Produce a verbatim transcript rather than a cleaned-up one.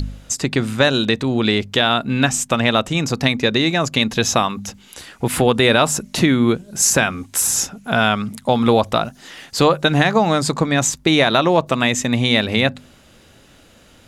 tycker väldigt olika nästan hela tiden, så tänkte jag det är ganska intressant att få deras two cents um, om låtar. Så den här gången så kommer jag spela låtarna i sin helhet